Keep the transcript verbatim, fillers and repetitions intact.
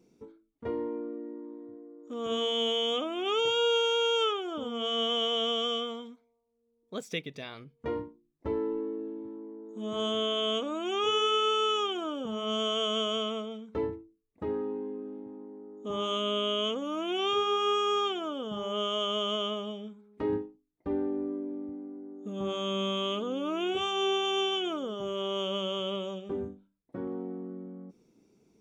Uh, let's take it down. Uh,